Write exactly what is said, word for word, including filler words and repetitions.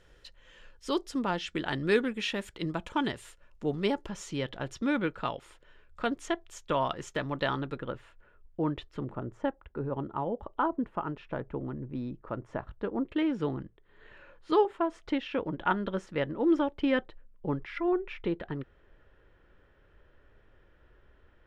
So zum Beispiel ein Möbelgeschäft in Bad Honnef, wo mehr passiert als Möbelkauf. Konzeptstore ist der moderne Begriff. Und zum Konzept gehören auch Abendveranstaltungen wie Konzerte und Lesungen. Sofas, Tische und anderes werden umsortiert und schon steht ein